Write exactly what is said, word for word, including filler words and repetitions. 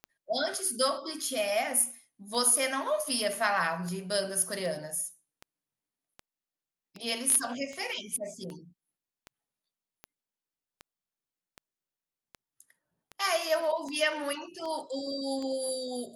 Antes do B T S, você não ouvia falar de bandas coreanas. E eles são referência, assim. É, e eu ouvia muito o